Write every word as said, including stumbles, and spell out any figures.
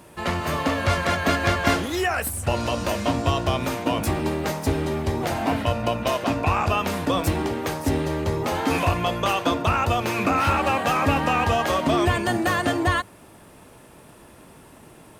Yes! Bum bum bum bum bum bum bum. Bum bum bum bum bum bum bum. Bum bum bum bum bum bum bum bum bum.